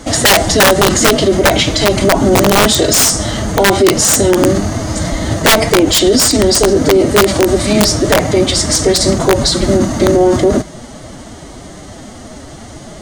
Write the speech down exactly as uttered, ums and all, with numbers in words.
that uh, the executive would actually take a lot more notice of its um, backbenchers, you know, so that the, therefore the views that the backbenchers expressed in caucus would be more important.